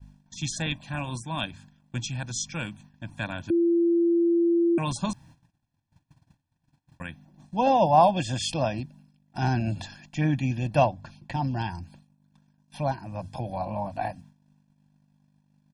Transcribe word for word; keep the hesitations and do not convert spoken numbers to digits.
She saved Carol's life when she had a stroke and fell out of Carol's husband. Well, I was asleep and Judy the dog come round, flat of a paw like that.